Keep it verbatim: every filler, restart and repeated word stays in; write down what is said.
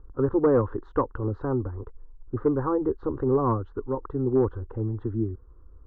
A little way off it stopped on a sandbank, and from behind it something large that rocked in the water came into view.